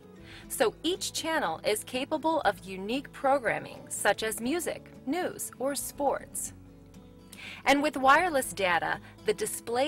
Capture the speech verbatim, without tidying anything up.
So each channel is capable of unique programming, such as music, news, or sports. And with wireless data, the display